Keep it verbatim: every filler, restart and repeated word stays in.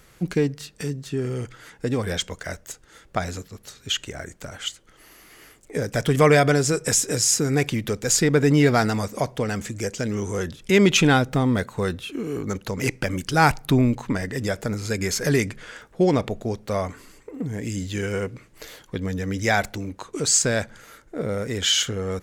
Egy, egy, egy óriás plakát pályázatot és kiállítást. Tehát, hogy valójában ez, ez, ez neki jutott eszébe, de nyilván nem, attól nem függetlenül, hogy én mit csináltam, meg hogy nem tudom, éppen mit láttunk, meg egyáltalán ez az egész elég hónapok óta így, hogy mondjam, így jártunk össze, és